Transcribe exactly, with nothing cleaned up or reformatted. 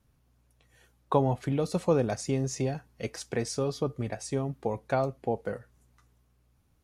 Como filósofo de la ciencia, expresó su admiración por Karl Popper.